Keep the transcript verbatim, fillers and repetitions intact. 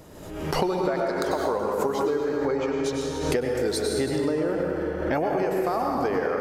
Pulling back the cover on the first layer of equations, getting to this hidden layer, and what we have found there